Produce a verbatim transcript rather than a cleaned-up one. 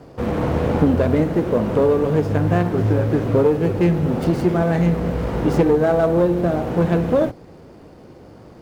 juntamente con todos los estandartes. Por eso es que es muchísima la gente y se le da la vuelta pues al pueblo.